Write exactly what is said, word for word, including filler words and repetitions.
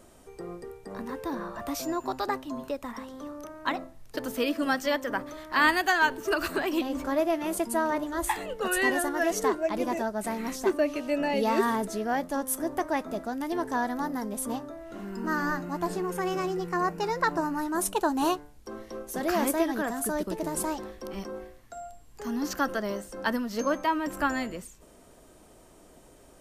あなたは私のことだけ見てたらいいよ。あれちょっとセリフ間違っちゃった。あなたは私のことだけ見て、えー、これで面接終わります。お疲れ様でした。ありがとうございました。ふざけてないです。いやー、地声と作った声ってこんなにも変わるもんなんですね。まあ私もそれなりに変わってるんだと思いますけどね。それでは最後に感想を言ってください。え楽しかったです。あでも地声ってあんまり使わないです。